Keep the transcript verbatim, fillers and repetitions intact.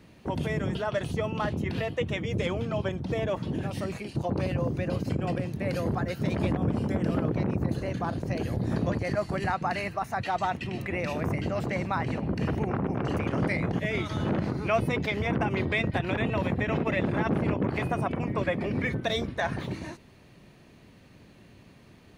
Hopero es la versión machirrete que vi de un noventero. No soy hip hopero, pero sí noventero. Parece que no me entero lo que dice este parcero. Oye, loco, en la pared vas a acabar tú, creo. Es el dos de mayo. Pum, pum, tiroteo. Ey, no sé qué mierda me inventan. No eres noventero por el rap, sino porque estás a punto de cumplir treinta.